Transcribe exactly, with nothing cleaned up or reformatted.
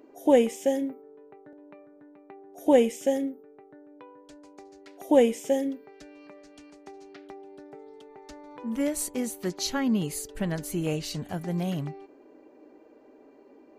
会分，会分，会分。This is the Chinese pronunciation of the name.